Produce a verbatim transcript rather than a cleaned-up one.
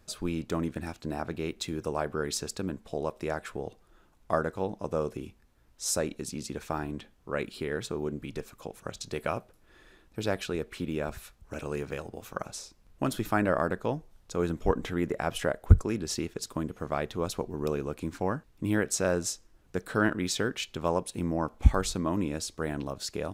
We don't even have to navigate to the library system and pull up the actual article, although the site is easy to find right here, so it wouldn't be difficult for us to dig up. There's actually a P D F readily available for us. Once we find our article, it's always important to read the abstract quickly to see if it's going to provide to us what we're really looking for. And here it says, the current research develops a more parsimonious brand love scale.